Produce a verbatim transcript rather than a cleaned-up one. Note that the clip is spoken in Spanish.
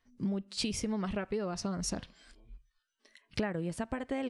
muchísimo más rápido vas a avanzar. Claro, y esa parte del